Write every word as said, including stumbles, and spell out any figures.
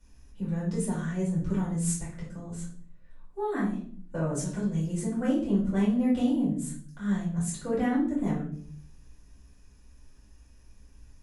He rubbed his eyes and put on his spectacles. "Why, those are the ladies in waiting playing their games. I must go down to them."